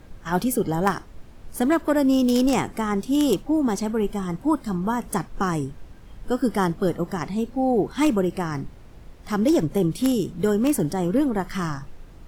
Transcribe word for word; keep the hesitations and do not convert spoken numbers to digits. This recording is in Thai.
เอาที่สุดแล้วล่ะสำหรับกรณีนี้เนี่ยการที่ผู้มาใช้บริการพูดคำว่าจัดไปก็คือการเปิดโอกาสให้ผู้ให้บริการทำได้อย่างเต็มที่โดยไม่สนใจเรื่องราคา